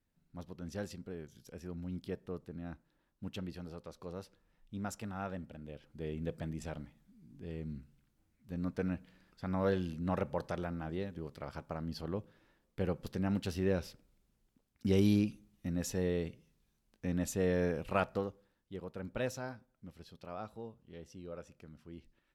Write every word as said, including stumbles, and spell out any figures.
más potencial, siempre he sido muy inquieto, tenía mucha ambición de hacer otras cosas y más que nada de emprender, de independizarme, de, de no tener, o sea, no el no reportarle a nadie, digo, trabajar para mí solo, pero pues tenía muchas ideas. Y ahí, en ese, en ese rato, llegó otra empresa, me ofreció trabajo y ahí sí, ahora sí que me fui